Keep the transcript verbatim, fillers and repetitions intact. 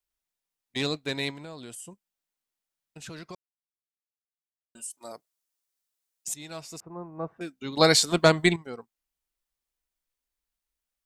Bir yıllık deneyimini alıyorsun. Çocuk oluyorsun abi. Zihin hastasının nasıl duygular yaşadığını ben bilmiyorum.